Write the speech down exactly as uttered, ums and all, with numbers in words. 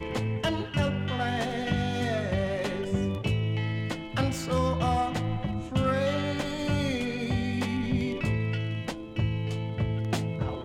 and helpless and so afraid.